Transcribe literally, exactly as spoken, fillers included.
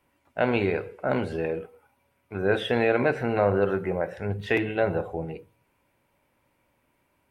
Am yiḍ, amzal, d asnirmet neɣ d rregmat, netta yellan d axuni.